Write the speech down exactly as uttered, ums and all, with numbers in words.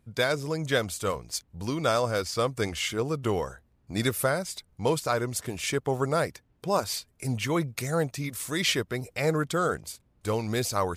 Dazzling gemstones. Blue Nile has something she'll adore. Need it fast? Most items can ship overnight. Plus, enjoy guaranteed free shipping and returns. Don't miss our